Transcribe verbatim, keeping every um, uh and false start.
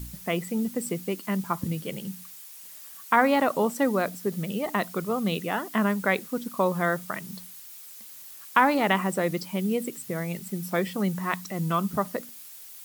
facing the Pacific and Papua New Guinea. Arietta also works with me at Goodwill Media, and I'm grateful to call her a friend. Arietta has over ten years' experience in social impact and non-profit